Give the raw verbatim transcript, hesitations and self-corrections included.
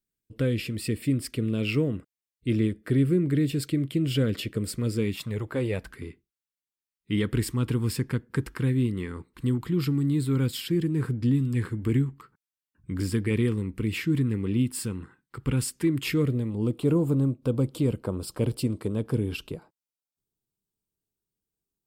болтающимся финским ножом или кривым греческим кинжальчиком с мозаичной рукояткой. Я присматривался как к откровению, к неуклюжему низу расширенных длинных брюк, к загорелым прищуренным лицам, к простым черным лакированным табакеркам с картинкой на крышке.